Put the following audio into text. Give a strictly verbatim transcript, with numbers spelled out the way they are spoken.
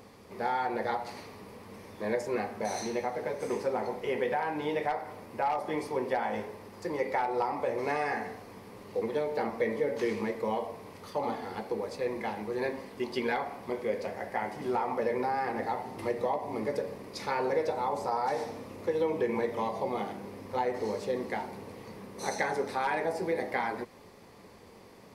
ด้านนะครับในลักษณะแบบนี้นะครับแล้วก็กระดูกสันหลังของเอ็นไปด้านนี้นะครับดาวสปริงส่วนใหญ่จะมีอาการล้ำไปข้างหน้าผมก็ต้องจำเป็นที่จะดึงไม้กอล์ฟเข้ามาหาตัวเช่นกันเพราะฉะนั้นจริงๆแล้วมันเกิดจากอาการที่ล้ำไปข้างหน้านะครับไม้กอล์ฟมันก็จะชันแล้วก็จะเอาซ้ายก็จะต้องดึงไม้กอล์ฟเข้ามาใกล้ตัวเช่นกันอาการสุดท้ายนะครับซึ่งเป็นอาการ